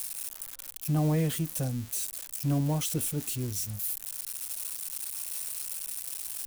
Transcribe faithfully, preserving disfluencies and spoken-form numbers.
Não é irritante, não mostra fraqueza.